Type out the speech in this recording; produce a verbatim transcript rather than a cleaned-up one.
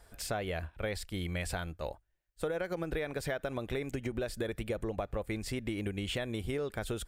Saya Reski Mesanto. Saudara, Kementerian Kesehatan mengklaim tujuh belas dari tiga puluh empat provinsi di Indonesia nihil kasus